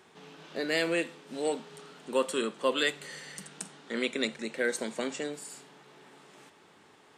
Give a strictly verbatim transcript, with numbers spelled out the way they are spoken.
And then we will go to your public and we can declare some functions.